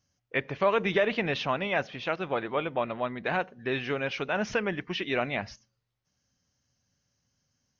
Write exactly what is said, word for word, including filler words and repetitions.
اتفاق دیگری که نشانه‌ای از پیشرفت والیبال بانوان می‌دهد، لژیونر شدن سه ملی پوش ایرانی است.